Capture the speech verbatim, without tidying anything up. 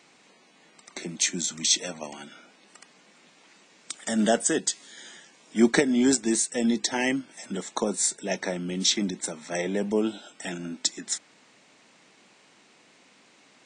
You can choose whichever one. And that's it. You can use this anytime, and of course, like I mentioned, it's available and it's